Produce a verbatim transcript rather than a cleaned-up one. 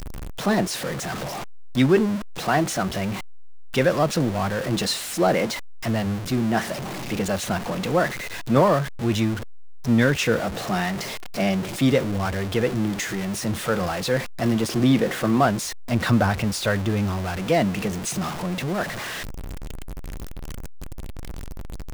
plants, for example. You wouldn't plant something, give it lots of water, and just flood it, and then do nothing, because that's not going to work. Nor would you nurture a plant and feed it water, give it nutrients and fertilizer, and then just leave it for months and come back and start doing all that again, because it's not going to work.